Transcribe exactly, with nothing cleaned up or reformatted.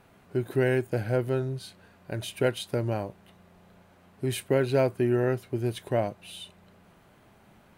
who created the heavens and stretched them out, who spreads out the earth with its crops,